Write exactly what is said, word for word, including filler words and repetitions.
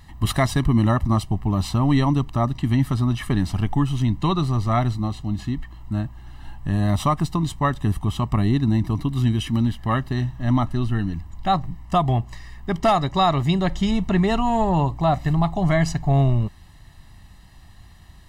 buscar sempre o melhor para a nossa população, e é um deputado que vem fazendo a diferença. Recursos em todas as áreas do nosso município, né? É só a questão do esporte, que ele ficou só para ele, né? Então todos os investimentos no esporte é, é Matheus Vermelho. Tá, tá bom. Deputado, é claro, vindo aqui, primeiro, claro, tendo uma conversa com